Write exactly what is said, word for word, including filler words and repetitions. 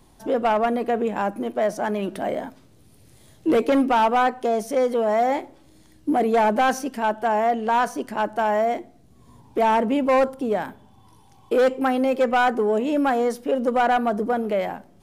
बाबा ने कभी हाथ में पैसा नहीं उठाया, लेकिन बाबा कैसे जो है मर्यादा सिखाता है, ला सिखाता है, प्यार भी बहुत किया। एक महीने के बाद वही महेश फिर दोबारा मधुबन गया।